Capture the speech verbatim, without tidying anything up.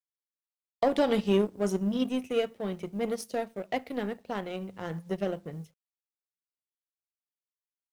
O'Donoghue was immediately appointed Minister for Economic Planning and Development.